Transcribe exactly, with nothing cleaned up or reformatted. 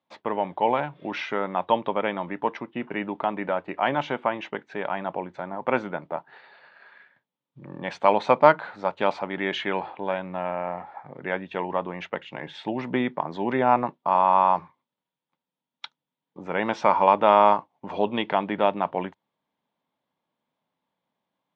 v prvom kole už na tomto verejnom vypočutí prídu kandidáti aj na šéfa inšpekcie, aj na policajného prezidenta. Nestalo sa tak, zatiaľ sa vyriešil len riaditeľ úradu inšpekčnej služby, pán Zurian, a zrejme sa hľadá vhodný kandidát na policajného